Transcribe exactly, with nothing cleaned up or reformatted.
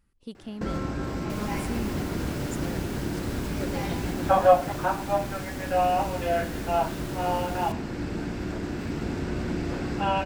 He came in and seeing them was very amused, for they had never met.